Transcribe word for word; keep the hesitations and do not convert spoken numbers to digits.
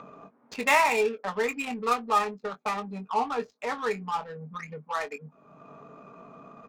Today, Arabian bloodlines are found in almost every modern breed of writing.